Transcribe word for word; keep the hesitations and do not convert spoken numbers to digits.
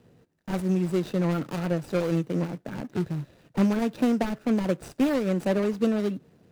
as a musician or an artist or anything like that. Okay. And when I came back from that experience, I'd always been really